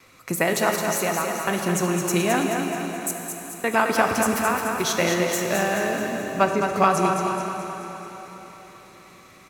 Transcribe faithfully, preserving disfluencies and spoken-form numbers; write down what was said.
Gesellschaft ist sehr langweilig und solitär. Da glaube ich auch diesen Frage gestellt, äh, was ist quasi